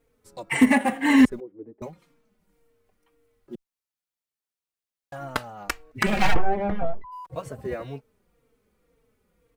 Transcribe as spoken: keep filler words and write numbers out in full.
C'est bon, je me détends. Ah. Oh, ça fait un monde.